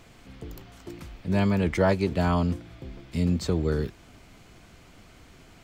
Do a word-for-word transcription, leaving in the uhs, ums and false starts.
And then I'm going to drag it down into where